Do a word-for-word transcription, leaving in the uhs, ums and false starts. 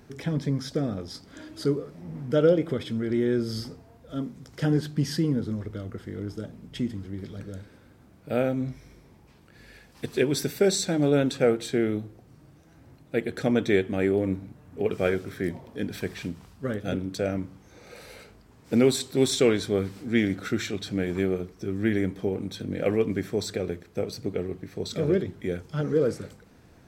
Counting stars. So that early question really is, um, can this be seen as an autobiography, or is that cheating to read it like that? Um, it, it was the first time I learned how to like accommodate my own autobiography into fiction. Right. And um, and those those stories were really crucial to me. They were they were really important to me. I wrote them before Skellig. That was the book I wrote before Skellig. Oh, really? Yeah. I hadn't realised that.